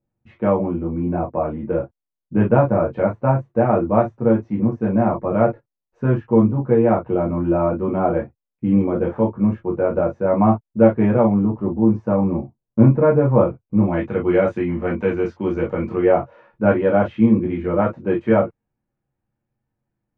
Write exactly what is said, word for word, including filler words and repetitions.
ca un lumina palidă. De data aceasta, stea albastră ținuse neapărat să-și conducă iaclanul la adunare. Inimă de foc nu-și putea da seama dacă era un lucru bun sau nu. Într-adevăr, nu mai trebuia să inventeze scuze pentru ea, dar era și îngrijorat de ce ar